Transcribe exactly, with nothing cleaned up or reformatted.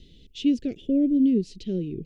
She has got horrible news to tell you.